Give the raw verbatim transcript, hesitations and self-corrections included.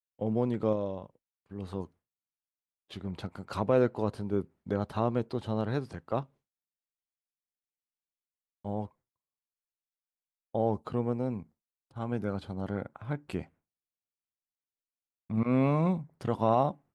어머니가 불러서 지금 잠깐 가봐야 될 것 같은데 내가 다음에 또 전화를 해도 될까? 어, 어, 그러면은 다음에 내가 전화를 할게. 음, 들어가.